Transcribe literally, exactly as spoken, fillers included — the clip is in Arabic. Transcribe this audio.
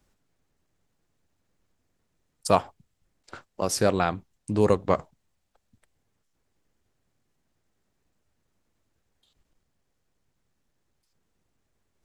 صح. خلاص يلا يا عم، دورك بقى.